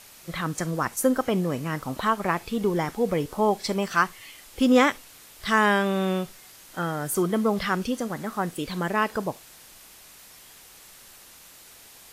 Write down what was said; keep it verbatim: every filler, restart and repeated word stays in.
ธรรมจังหวัดซึ่งก็เป็นหน่วยงานของภาครัฐที่ดูแลผู้บริโภคใช่ไหมคะทีเนี้ยทางศูนย์ดำรงธรรมที่จังหวัดนครศรีธรรมราชก็บอก